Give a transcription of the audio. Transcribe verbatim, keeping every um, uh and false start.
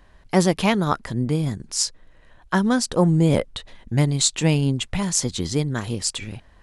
As I cannot condense, I must omit many strange passages in my history.